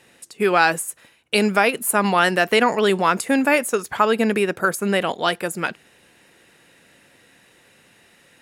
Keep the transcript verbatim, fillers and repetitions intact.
to us invite someone that they don't really want to invite, so it's probably going to be the person they don't like as much.